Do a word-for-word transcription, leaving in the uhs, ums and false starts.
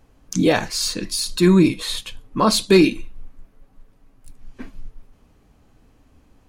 Yes, it's due east. Must be.